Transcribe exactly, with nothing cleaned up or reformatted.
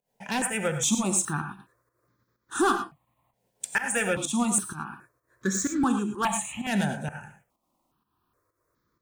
As they rejoice, God. Huh. As they rejoice, God. The same way you blessed Hannah, God.